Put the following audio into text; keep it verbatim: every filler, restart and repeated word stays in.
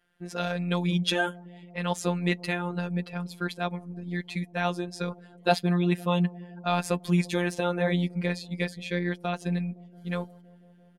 uh, Noija, and also Midtown, uh, Midtown's first album from the year two thousand. So that's been really fun. Uh, so please join us down there. You can guys, you guys can share your thoughts and then, you know,